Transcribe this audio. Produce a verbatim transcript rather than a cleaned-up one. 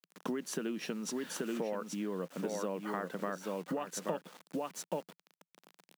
grid solutions, grid solutions for Europe, and this is all part of our What's Up, What's Up